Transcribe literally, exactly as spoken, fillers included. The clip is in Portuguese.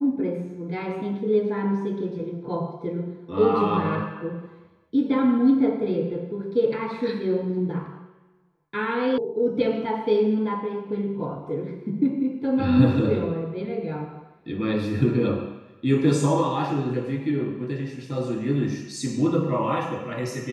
vão para esses lugares, tem que levar não sei o que de helicóptero ou de barco. E dá muita treta, porque ah, choveu, não dá. Ai, o tempo tá feio, não dá pra ir com helicóptero. Então não choveu, é bem legal. Imagino mesmo. E o pessoal do Alasca, eu já vi que muita gente dos Estados Unidos se muda para o Alasca para receber